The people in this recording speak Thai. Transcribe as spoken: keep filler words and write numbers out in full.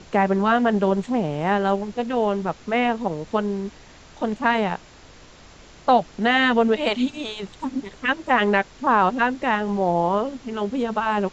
กลายเป็นว่ามันโดนแฉอะแล้วมันก็โดนแบบแม่ของคนคนไข้อ่ะตบหน้าบนเวทีท่ามกลางนักข่าวท่ามกลางหมอในโรงพยาบาล